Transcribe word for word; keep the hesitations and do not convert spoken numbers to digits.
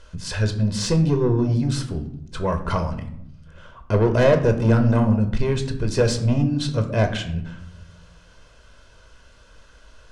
has been singularly useful to our colony. I will add that the unknown appears to possess means of action